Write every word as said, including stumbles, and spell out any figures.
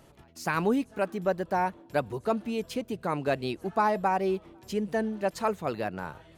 सामूहिक प्रतिबद्धता र भूकम्पीय क्षति कम गर्ने उपायबारे चिन्तन र छलफल गर्न।